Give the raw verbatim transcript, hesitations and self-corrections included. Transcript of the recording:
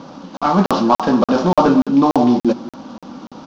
I mean, it was mutton, but there's no other, no meat left.